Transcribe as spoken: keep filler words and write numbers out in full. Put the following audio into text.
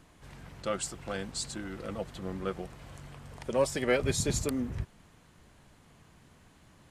dose the plants to an optimum level. The nice thing about this system